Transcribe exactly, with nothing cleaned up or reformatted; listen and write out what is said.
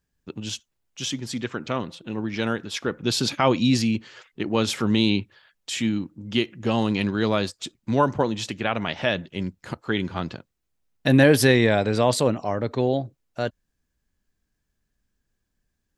just, just so you can see different tones, and it'll regenerate the script. This is how easy it was for me to get going and realize, more importantly, just to get out of my head in co- creating content. And there's a, uh, there's also an article uh,